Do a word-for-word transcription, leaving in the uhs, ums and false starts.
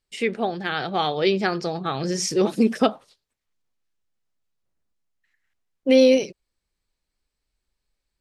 去碰它的话，我印象中好像是十万块。你